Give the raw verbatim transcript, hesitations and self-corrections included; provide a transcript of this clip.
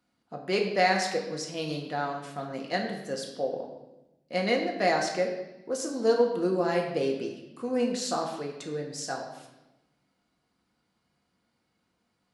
A big basket was hanging down from the end of this pole, and in the basket was a little blue-eyed baby cooing softly to himself.